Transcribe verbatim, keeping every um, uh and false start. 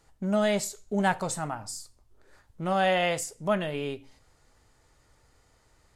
no es una cosa más. No es, bueno, y